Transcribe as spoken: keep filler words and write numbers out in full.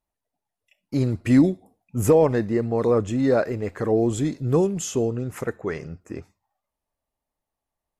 In più, zone di emorragia e necrosi non sono infrequenti.